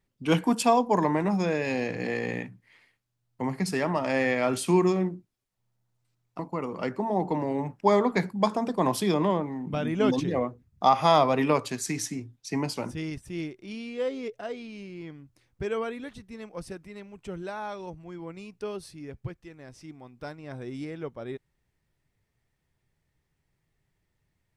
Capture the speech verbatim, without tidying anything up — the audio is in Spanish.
Yo he escuchado por lo menos de, eh, ¿cómo es que se llama? Eh, al sur, no me acuerdo, hay como, como un pueblo que es bastante conocido, ¿no? En- ¿Dónde Bariloche. lleva? Ajá, Bariloche, sí, sí, sí me suena. Sí, sí. Y hay, hay. Pero Bariloche tiene, o sea, tiene muchos lagos muy bonitos y después tiene así montañas de hielo para ir.